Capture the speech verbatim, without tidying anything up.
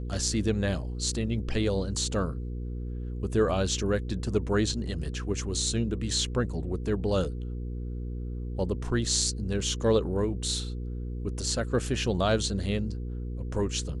I see them now, standing pale and stern, with their eyes directed to the brazen image which was soon to be sprinkled with their blood, while the priests in their scarlet robes, with the sacrificial knives in hand, approached them.